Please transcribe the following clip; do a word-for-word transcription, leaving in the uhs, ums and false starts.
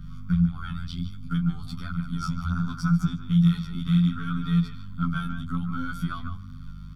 bring more energy, bring more together. You see, kind of looks at it. He did, he did, he really did. And then they brought Murphy on.